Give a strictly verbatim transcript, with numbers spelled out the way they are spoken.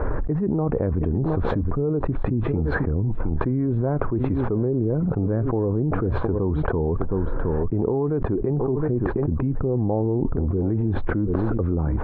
Is it not evidence of superlative teaching skill to use that which is familiar and therefore of interest to those taught in order to inculcate the deeper moral and religious truths of life?